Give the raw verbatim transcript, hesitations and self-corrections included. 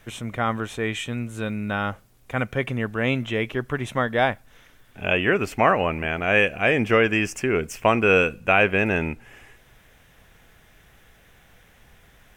for some conversations and uh, kind of picking your brain, Jake. You're a pretty smart guy. Uh, you're the smart one, man. I, I enjoy these too. It's fun to dive in and